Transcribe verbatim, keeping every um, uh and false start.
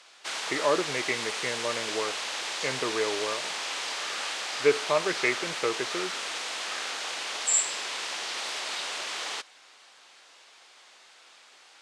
the art of making machine learning work in the real world. This conversation focuses